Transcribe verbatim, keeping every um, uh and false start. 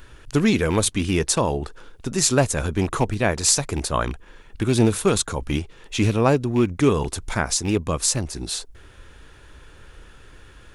The reader must be here told that this letter had been copied out a second time, because in the first copy she had allowed the word girl to pass in the above sentence.